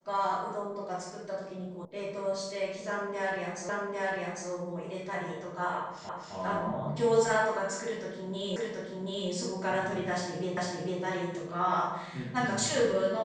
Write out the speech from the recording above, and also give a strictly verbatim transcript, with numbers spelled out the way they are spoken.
がうどんとか作った時にこう冷凍して刻んであるやつ刻んであるやつをこう入れたりとか、あの餃子とか作る時に作る時にそこから取り出して入れ出して入れたりとか、なんかチューブの